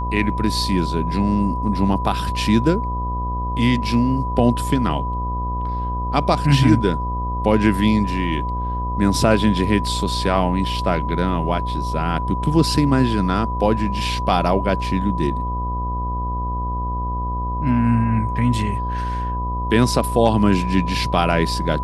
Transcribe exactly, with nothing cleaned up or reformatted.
ele precisa de, um, de uma partida e de um ponto final. A partida uhum. pode vir de mensagem de rede social, Instagram, WhatsApp, o que você imaginar pode disparar o gatilho dele. Hum, entendi. Pensa formas de disparar esse gatilho.